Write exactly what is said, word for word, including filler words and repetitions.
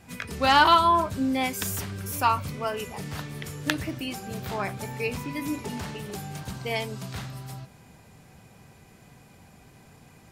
Wellness soft welly bed. Who could these be for? If Gracie doesn't eat these, then